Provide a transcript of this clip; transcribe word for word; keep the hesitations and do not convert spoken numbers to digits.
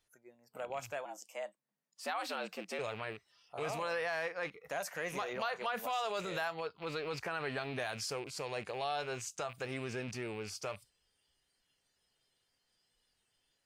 The Goonies, but I watched that when I was a kid. See, I watched it when I was a kid too. Like my, it was oh. one of the, yeah, like that's crazy. My that my, my father wasn't that was was was kind of a young dad, so so like a lot of the stuff that he was into was stuff